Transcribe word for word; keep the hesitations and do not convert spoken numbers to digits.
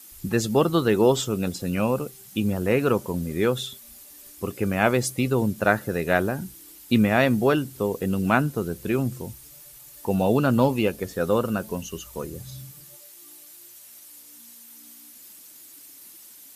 Desbordo de gozo en el Señor y me alegro con mi Dios, porque me ha vestido un traje de gala y me ha envuelto en un manto de triunfo, como a una novia que se adorna con sus joyas.